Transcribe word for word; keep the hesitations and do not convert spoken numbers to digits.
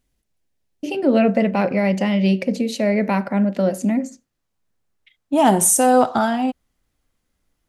Speaking a little bit about your identity, could you share your background with the listeners? Yeah, so I